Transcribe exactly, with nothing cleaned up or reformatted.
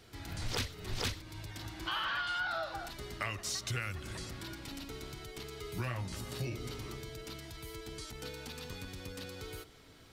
Outstanding. Round four.